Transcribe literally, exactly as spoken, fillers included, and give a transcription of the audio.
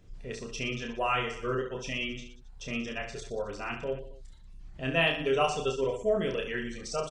Okay, so change in Y is vertical change, change in X is horizontal. And then there's also this little formula here using subscript.